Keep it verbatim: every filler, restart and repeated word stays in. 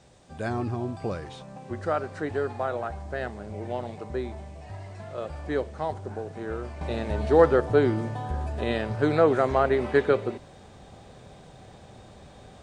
Down Home Place. We try to treat everybody like family. We want them to be, uh, feel comfortable here and enjoy their food. And who knows, I might even pick up a